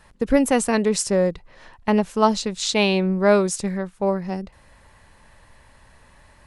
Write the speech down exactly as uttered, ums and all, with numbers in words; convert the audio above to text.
The princess understood, and a flush of shame rose to her forehead.